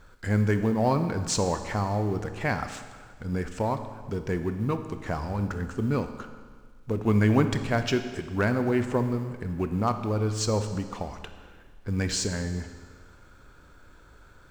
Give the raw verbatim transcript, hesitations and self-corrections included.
And they went on and saw a cow with a calf, and they thought that they would milk the cow and drink the milk. But when they went to catch it, it ran away from them and would not let itself be caught. And they sang,